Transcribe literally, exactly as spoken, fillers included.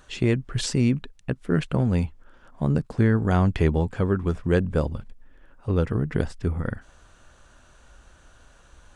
she had perceived, at first only, on the clear round table covered with red velvet, a letter addressed to her.